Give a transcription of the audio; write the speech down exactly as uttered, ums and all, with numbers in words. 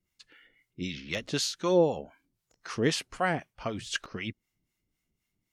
is yet to score. Chris Pratt posts creep